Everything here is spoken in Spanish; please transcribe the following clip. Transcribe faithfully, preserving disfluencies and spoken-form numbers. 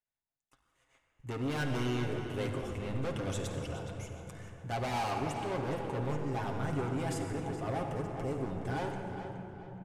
Debían de ir recogiendo todos estos datos. Daba gusto ver cómo la mayoría se preocupaba por preguntar